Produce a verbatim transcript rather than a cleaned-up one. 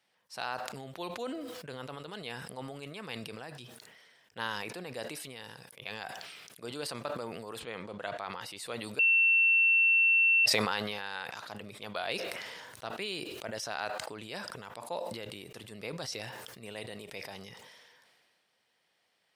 Saat ngumpul pun dengan teman-temannya, ngomonginnya main game lagi. Nah, itu negatifnya. Ya nggak? Gue juga sempat ngurus beberapa mahasiswa juga. S M A-nya akademiknya baik, tapi pada saat kuliah kenapa kok jadi terjun bebas ya nilai dan I P K-nya.